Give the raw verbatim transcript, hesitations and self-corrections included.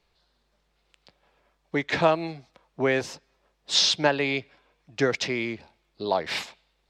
We come with smelly, dirty life.